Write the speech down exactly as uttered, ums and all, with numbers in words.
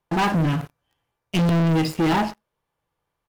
Magna en la universidad